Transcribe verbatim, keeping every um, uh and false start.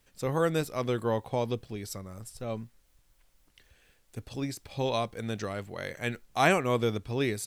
So her and this other girl called the police on us. So the police pull up in the driveway, and I don't know they're the police.